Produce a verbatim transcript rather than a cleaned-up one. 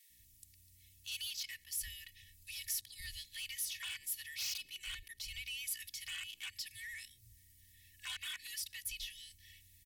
In each episode, we explore the latest trends that are shaping the opportunities of today and tomorrow. I'm your host, Betsy Jewell,